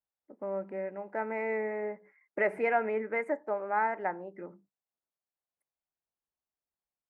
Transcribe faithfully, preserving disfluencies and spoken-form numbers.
Como que nunca me prefiero mil veces tomar la micro.